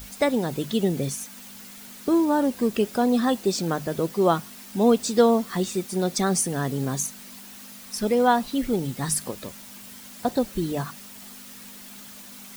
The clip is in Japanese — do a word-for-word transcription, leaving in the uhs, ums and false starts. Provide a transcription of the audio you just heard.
したりができるんです。運悪く血管に入ってしまった毒はもう一度排泄のチャンスがあります。それは皮膚に出すこと。アトピーや